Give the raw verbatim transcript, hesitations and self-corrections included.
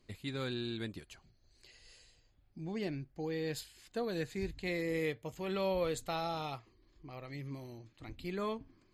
Ejido el veintiocho. Muy bien, pues tengo que decir que Pozuelo está ahora mismo tranquilo,